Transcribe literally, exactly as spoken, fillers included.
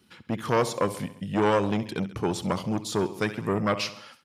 because of your LinkedIn post, Mahmoud. So thank you very much